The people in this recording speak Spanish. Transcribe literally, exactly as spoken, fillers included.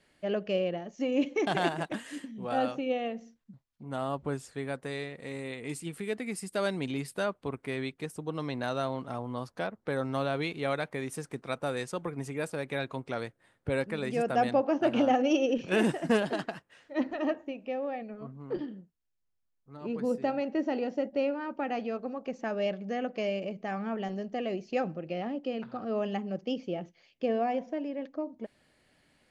ya lo que era, sí. Wow. Así es. No, pues fíjate, eh, y sí, fíjate que sí estaba en mi lista porque vi que estuvo nominada a un, a un Oscar, pero no la vi. Y ahora que dices que trata de eso, porque ni siquiera sabía que era el Cónclave, pero es que le dices Yo también. tampoco hasta que la Ajá. vi. Así que bueno. Ujú. No, Y pues sí. justamente salió ese tema para yo como que saber de lo que estaban hablando en televisión, porque ay, que el, co- Ajá. o en las noticias, que va a salir el conclave.